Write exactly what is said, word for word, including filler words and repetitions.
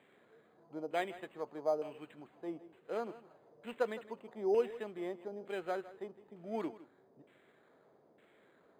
da iniciativa privada nos últimos seis anos, justamente porque criou esse ambiente onde o empresário se sente seguro